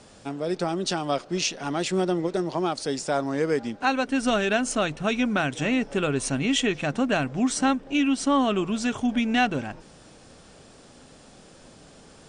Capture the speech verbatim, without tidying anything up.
ولی تا همین چند وقت پیش همش میادم میگفتن میخوام افزایش سرمایه بدیم. البته ظاهرا سایت‌های مرجع اطلاع رسانی شرکت‌ها در بورس هم این روزها حال و روز خوبی ندارن.